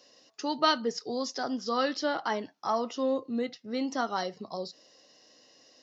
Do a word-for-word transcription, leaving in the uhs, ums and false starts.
Oktober bis Ostern sollte ein Auto mit Winterreifen aus